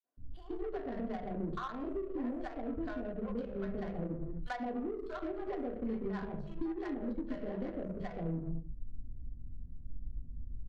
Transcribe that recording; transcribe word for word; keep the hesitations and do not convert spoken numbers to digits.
మరియు